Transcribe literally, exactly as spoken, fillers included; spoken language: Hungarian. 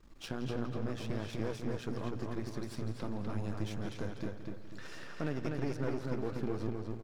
Sándornak a messiási eszme és az Antikrisztus című tanulmányát ismertettük. A negyedik részben Rusz Tibor filozófus